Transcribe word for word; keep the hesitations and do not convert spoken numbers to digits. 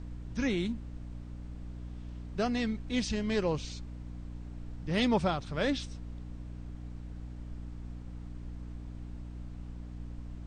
drie, dan is inmiddels de hemelvaart geweest.